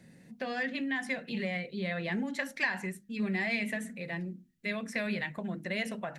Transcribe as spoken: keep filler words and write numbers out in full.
todo el gimnasio y, le, y habían muchas clases y una de esas eran de boxeo y eran como tres o cuatro